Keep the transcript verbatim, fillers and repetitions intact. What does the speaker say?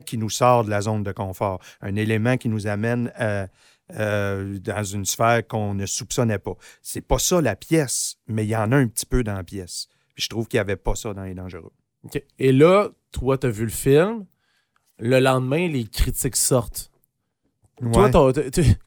qui nous sort de la zone de confort, un élément qui nous amène euh, euh, dans une sphère qu'on ne soupçonnait pas. C'est pas ça la pièce, mais il y en a un petit peu dans la pièce. Puis je trouve qu'il n'y avait pas ça dans Les Dangereux. Okay. Et là, toi, tu as vu le film. Le lendemain, les critiques sortent. Ouais. Toi, t'as, t'as,